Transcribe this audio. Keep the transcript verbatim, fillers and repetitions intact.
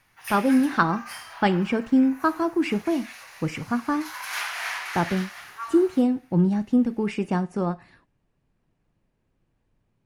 宝贝你好，欢迎收听花花故事会，我是花花。宝贝，今天我们要听的故事叫做